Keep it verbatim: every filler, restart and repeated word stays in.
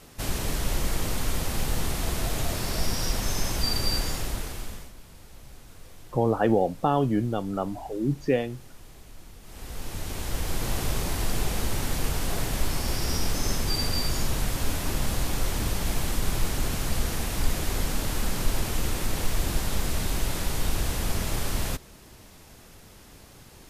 個奶黃包軟腍腍好正。